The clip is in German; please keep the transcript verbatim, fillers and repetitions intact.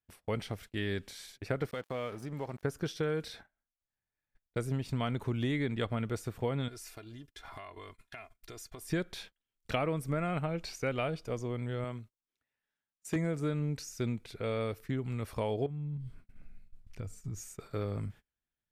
Freundschaft geht. Ich hatte vor etwa sieben Wochen festgestellt, dass ich mich in meine Kollegin, die auch meine beste Freundin ist, verliebt habe. Ja, das passiert gerade uns Männern halt sehr leicht. Also wenn wir Single sind, sind äh, viel um eine Frau rum. Das ist äh,